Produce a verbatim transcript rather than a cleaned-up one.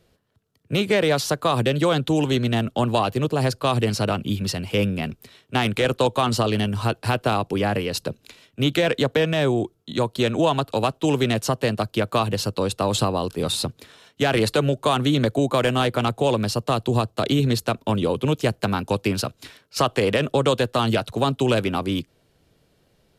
Nigeriassa kahden joen tulviminen on vaatinut lähes kahdensadan ihmisen hengen. Näin kertoo kansallinen hätäapujärjestö. Niger ja Benue-jokien uomat ovat tulvineet sateen takia kahdessatoista osavaltiossa. Järjestön mukaan viime kuukauden aikana kolmesataatuhatta ihmistä on joutunut jättämään kotinsa. Sateiden odotetaan jatkuvan tulevina viikkoina.